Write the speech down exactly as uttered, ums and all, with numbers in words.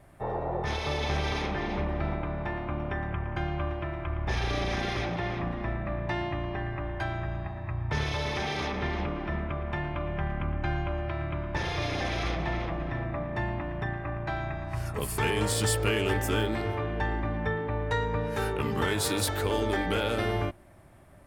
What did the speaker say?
Our face is pale and thin, embraces cold and bare.